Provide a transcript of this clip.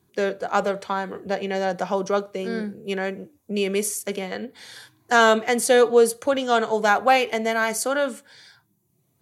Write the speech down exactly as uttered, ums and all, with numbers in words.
the, the other time that, you know, the, the whole drug thing, mm. you know, near miss again. Um, and so it was putting on all that weight. And then I sort of